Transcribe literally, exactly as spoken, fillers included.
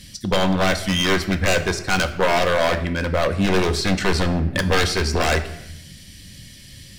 Well, in the last few years, we've had this kind of broader argument about heliocentrism versus like